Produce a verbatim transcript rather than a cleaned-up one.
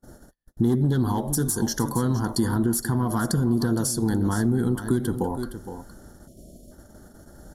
Neben dem Hauptsitz in Stockholm hat die Handelskammer weitere Niederlassungen in Malmö und Göteborg.